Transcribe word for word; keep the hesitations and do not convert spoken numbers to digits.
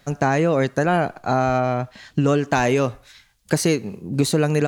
tayo or tala uh, lol tayo. Kasi gusto lang nila